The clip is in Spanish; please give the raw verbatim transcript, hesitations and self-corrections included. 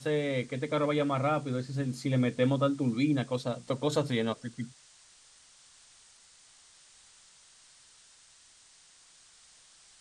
sé que este carro vaya más rápido, ese es el- si le metemos tal turbina, cosas, to- cosas así, ¿no?